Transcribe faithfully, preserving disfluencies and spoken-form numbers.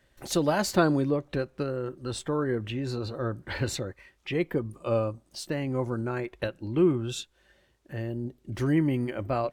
So last time we looked at the, the story of Jesus, or sorry, Jacob uh, staying overnight at Luz and dreaming about